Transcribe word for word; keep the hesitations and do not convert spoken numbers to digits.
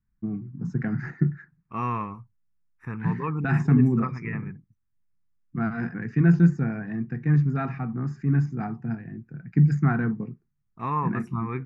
مم. بس كان اه، كان الموضوع ده بالنسبة احسن لي مود الصراحة اصلا. جامد. ما في ناس لسه، يعني انت كده مش مزعل حد، بس في ناس زعلتها، يعني انت اكيد بتسمع راب برضه. اه، يعني بسمع اكيد. ويجز